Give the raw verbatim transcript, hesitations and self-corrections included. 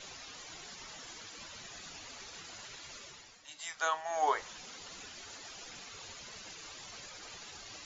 Иди домой.